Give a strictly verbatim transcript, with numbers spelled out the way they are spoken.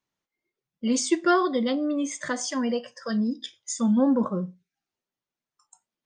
Les supports de l'administration électronique sont nombreux.